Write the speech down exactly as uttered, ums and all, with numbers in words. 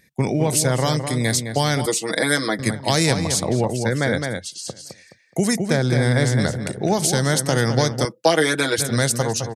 kun U F C-rankingeissa painotus on enemmänkin aiemmassa U F C-menestyksessä. Kuvitteellinen esimerkki. U F C-mestari on voittanut pari edellistä mestaruus